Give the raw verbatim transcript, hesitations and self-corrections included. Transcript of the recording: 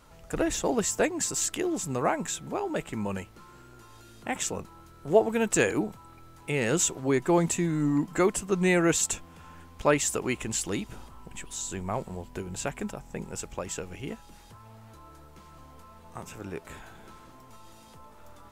Look at this, all these things, the skills and the ranks, well making money. Excellent. What we're going to do is we're going to go to the nearest place that we can sleep, which we'll zoom out and we'll do in a second. I think there's a place over here. Let's have a look.